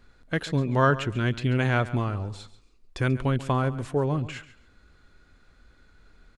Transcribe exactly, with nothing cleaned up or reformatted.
Excellent march of nineteen and a half miles, ten point five before lunch.